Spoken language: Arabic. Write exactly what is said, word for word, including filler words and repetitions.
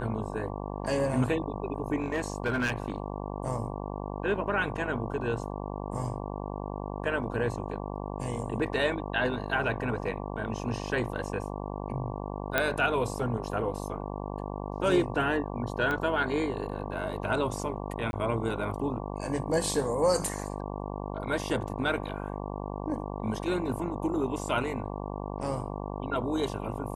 فاهمه ازاي؟ ايوه المكان اللي بيستضيفوا فيه الناس ده اللي انا قاعد فيه. اه ده بيبقى عباره عن كنب وكده يا اسطى، اه كنب وكراسي وكده. ايوه البت قامت قاعده قاعدة على الكنبه تاني، ما- مش مش شايفه اساسا. آه تعالى وصلني، مش تعالى وصلني. طيب ايه تعالى، مش تعالى طبعا ايه ده- تعالى وصلك يا نهار ابيض. انا طول هنتمشى مع بعض. ماشيه بتتمرجع. المشكله ان الفندق كله بيبص علينا. اه مين ابويا شغال في